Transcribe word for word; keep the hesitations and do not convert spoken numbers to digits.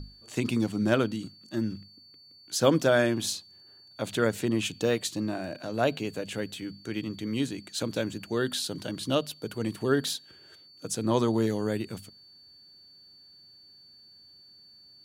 thinking of a melody. And sometimes after I finish a text and I, I like it, I try to put it into music. Sometimes it works, sometimes not. But when it works, that's another way already of